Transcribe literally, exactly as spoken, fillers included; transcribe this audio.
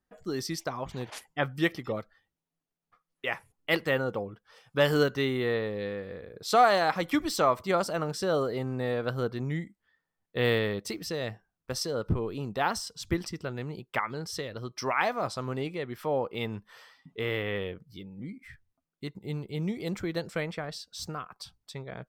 i sidste afsnit er virkelig godt. Ja, alt andet er dårligt. Hvad hedder det? Øh, så er, har Ubisoft, de har også annonceret en, øh, hvad hedder det, ny øh, tv-serie, baseret på en af deres spiltitler, nemlig en gammel serie, der hedder Driver, så må ikke, at vi får en, øh, en ny en, en, en ny entry i den franchise snart, tænker jeg.